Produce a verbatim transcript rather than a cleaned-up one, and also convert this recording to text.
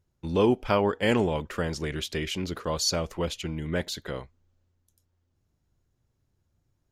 Low-power analog translator stations across southwestern New Mexico.